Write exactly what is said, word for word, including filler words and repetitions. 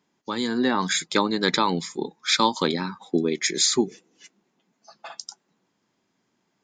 完颜亮使刁念的丈夫烧和牙护卫直宿。